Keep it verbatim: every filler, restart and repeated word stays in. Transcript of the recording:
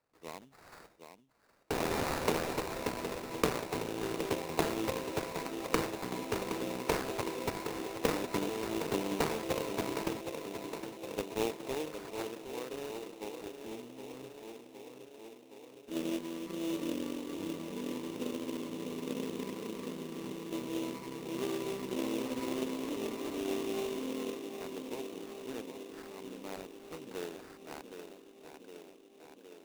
drum, drum.